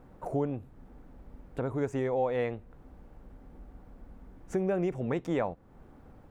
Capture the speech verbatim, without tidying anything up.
คุณจะไปคุยกับ ซี อี โอ เองซึ่งเรื่องนี้ผมไม่เกี่ยว